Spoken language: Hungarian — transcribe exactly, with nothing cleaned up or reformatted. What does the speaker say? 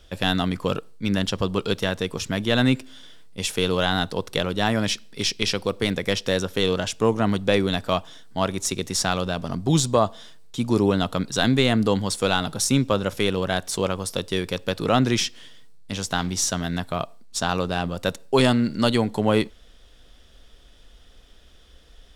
amikor minden csapatból öt játékos megjelenik, és fél órán át ott kell, hogy álljon, és, és, és akkor péntek este ez a fél órás program, hogy beülnek a Margit-szigeti szállodában a buszba, kigurulnak az em bé em Domhoz, fölállnak a színpadra, fél órát szórakoztatja őket Petur Andris, és aztán visszamennek a szállodába. Tehát olyan nagyon komoly